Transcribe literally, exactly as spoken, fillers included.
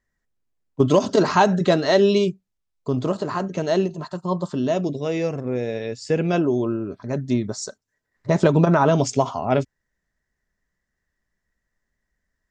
كنت رحت لحد كان قال لي كنت رحت لحد كان قال لي انت محتاج تنظف اللاب وتغير آه، السيرمال والحاجات دي، بس خايف لو جم بعمل عليها مصلحه، عارف.